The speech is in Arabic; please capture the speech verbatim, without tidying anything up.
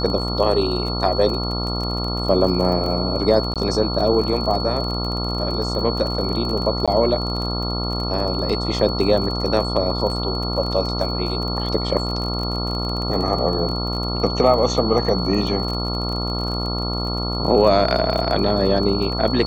كده في ظهري تعباني. فلما رجعت نزلت اول يوم بعدها آه لسه ببدأ تمرين وبطلع عقلة، آه لقيت في شد جامد كده فخفت وبطلت تمرين ورحت كشفت. يا نهار ابيض، انت بتلعب اصلا بقالك قد ايه جيم؟ هو آه، انا يعني قبل